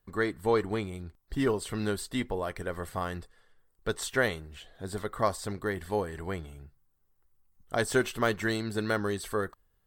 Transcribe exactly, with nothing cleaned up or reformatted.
great void winging, peals from no steeple I could ever find, but strange, as if across some great void winging. I searched my dreams and memories for a